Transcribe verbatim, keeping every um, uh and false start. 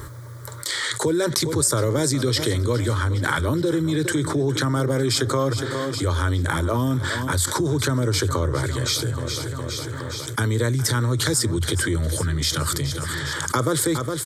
کلا تیپ و سراوضعی داشت که انگار یا همین الان داره میره توی کوه و کمر برای شکار یا همین الان از کوه و کمر و شکار برگشته. امیرعلی تنها کسی بود که توی اون خونه میشناختیم. اول فکر